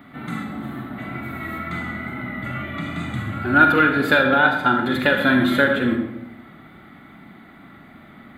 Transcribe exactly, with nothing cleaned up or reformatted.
And that's what it just said last time. It just kept saying searching.